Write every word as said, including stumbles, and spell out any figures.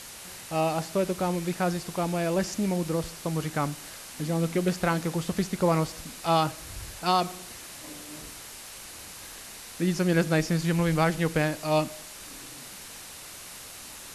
A z toho je to, kam vychází z taková moje lesní moudrost, tomu říkám. Takže mám taky obě stránky, jako sofistikovanost. A, a lidi, co mě neznají, si myslím, že mluvím vážně úplně. A,